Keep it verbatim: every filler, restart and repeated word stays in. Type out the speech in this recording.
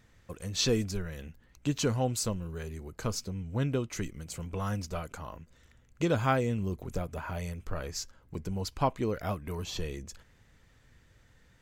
and shades are in. Get your home summer ready with custom window treatments from Blinds dot com. Get a high-end look without the high-end price with the most popular outdoor shades.